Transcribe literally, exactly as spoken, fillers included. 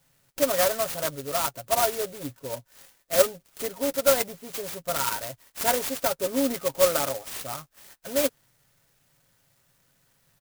che magari non sarebbe durata, però io dico, è un circuito dove è difficile superare, sarei stato l'unico con la rossa,